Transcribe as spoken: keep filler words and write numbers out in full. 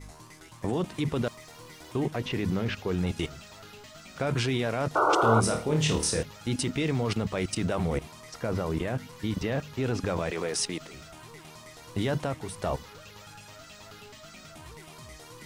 Вот и подошел очередной школьный день. «Как же я рад, что он закончился, и теперь можно пойти домой», — сказал я, идя и разговаривая с Витой. «Я так устал».